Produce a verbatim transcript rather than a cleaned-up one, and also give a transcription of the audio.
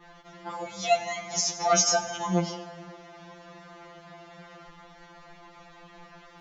Я не спорь со мной.